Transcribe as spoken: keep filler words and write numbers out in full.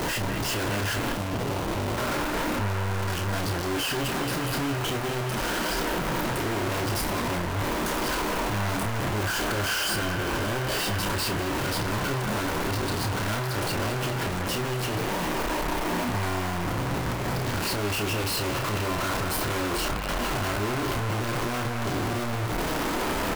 financiar международные службы, всем спасибо за просмотр, подписывайтесь на канал, ставьте лайки, комментируйте. В следующей части я покажу, как настроить игру.